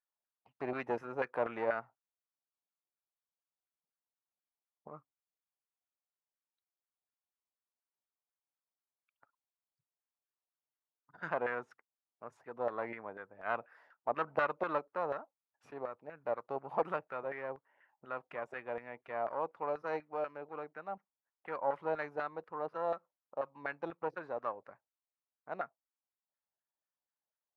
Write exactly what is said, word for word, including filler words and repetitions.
फिर भी जैसे-तैसे कर लिया। हाँ। अरे उस उसके तो अलग ही मज़े थे यार। मतलब डर तो लगता था, ऐसी बात नहीं है, डर तो बहुत लगता था कि अब मतलब कैसे करेंगे क्या? और थोड़ा-सा एक बार मेरे को लगता है ना कि ऑफ़लाइन एग्ज़ाम में थोड़ा-सा अ, मेंटल प्रेशर ज़्यादा होता है, है ना?